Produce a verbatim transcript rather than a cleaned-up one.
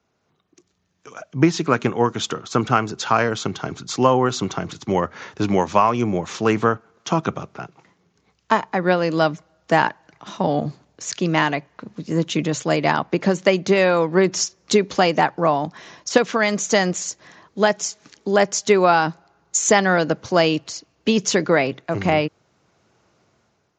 basically like an orchestra. Sometimes it's higher, sometimes it's lower, sometimes it's more, there's more volume, more flavor. Talk about that. I, I really love that whole schematic that you just laid out, because they do, roots do play that role. So for instance, let's let's do a center of the plate. Beats are great, okay? Mm-hmm.